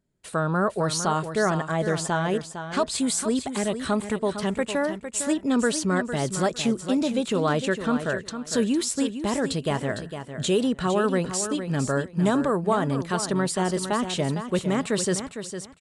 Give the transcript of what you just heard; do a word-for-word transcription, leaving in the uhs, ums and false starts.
Firmer or softer on either side, helps you sleep at a comfortable temperature. Sleep Number smart beds let you individualize your comfort, so you sleep better together. J D Power ranks Sleep Number number one in customer satisfaction with mattresses